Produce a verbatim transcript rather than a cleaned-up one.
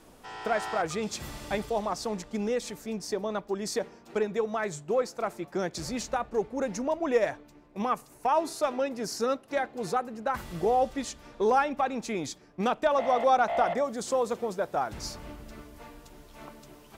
traz pra gente a informação de que neste fim de semana a polícia prendeu mais dois traficantes e está à procura de uma mulher, uma falsa mãe de santo que é acusada de dar golpes lá em Parintins. Na tela do Agora, Tadeu de Souza com os detalhes.